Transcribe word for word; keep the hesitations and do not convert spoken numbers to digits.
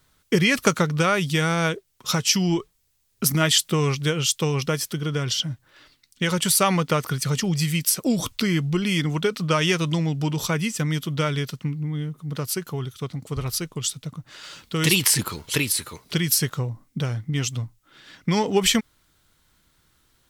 Редко, когда я хочу знать, что, что ждать от игры дальше. Я хочу сам это открыть, я хочу удивиться. Ух ты, блин, вот это да, я-то думал, буду ходить, а мне тут дали этот мотоцикл или кто там, квадроцикл, что такое. То есть, трицикл, трицикл. Трицикл, да, между. Ну, в общем,